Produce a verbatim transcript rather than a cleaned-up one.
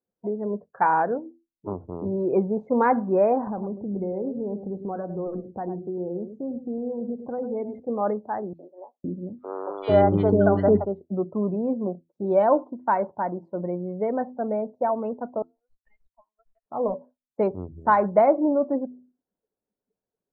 é muito caro. Uhum. E existe uma guerra muito grande entre os moradores parisienses e os estrangeiros que moram em Paris, né? Porque é a questão dessa, do turismo, que é o que faz Paris sobreviver, mas também é que aumenta todo o preço, como você falou. Você uhum. sai dez minutos de